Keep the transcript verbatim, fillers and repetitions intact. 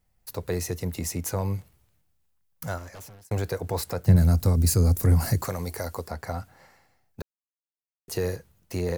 stopäťdesiat tisícom. A ja si myslím, že to je opodstatnené na to, aby sa zatvorila ekonomika ako taká. Tie, tie